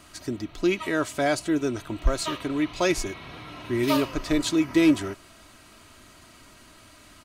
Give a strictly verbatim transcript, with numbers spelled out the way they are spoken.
This can deplete air faster than the compressor can replace it, creating a potentially dangerous